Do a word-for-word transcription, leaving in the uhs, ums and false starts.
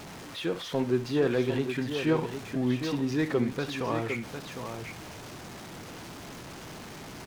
sont dédiés à l'agriculture ou utilisés comme pâturage.